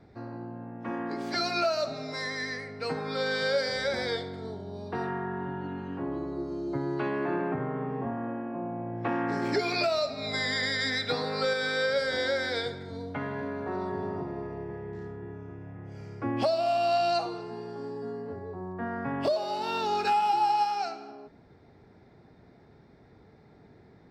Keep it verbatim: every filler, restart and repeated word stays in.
If you love me, don't let go. If you love me, don't let go. Hold, hold on.